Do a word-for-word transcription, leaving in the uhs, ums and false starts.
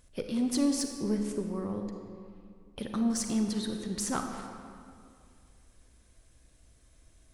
It answers with the world. It almost answers with himself.